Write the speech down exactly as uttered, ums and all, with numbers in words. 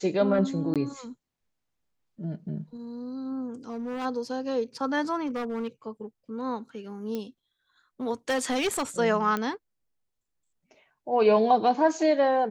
지금은 중국이지. 음, 응, 응. 음, 아무래도 세계 이 차 대전이다 보니까 그렇구나, 배경이. 음, 어때? 재밌었어, 음. 영화는? 어, 영화가 사실은